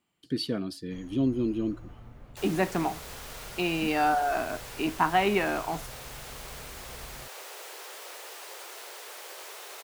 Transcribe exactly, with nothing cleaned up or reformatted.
Spécial, hein, c'est viande, viande, viande, quoi. Exactement et heu et pareil, heu, en